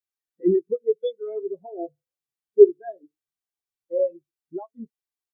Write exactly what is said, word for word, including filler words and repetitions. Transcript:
and you're putting your finger over the hole for the bang, and nothing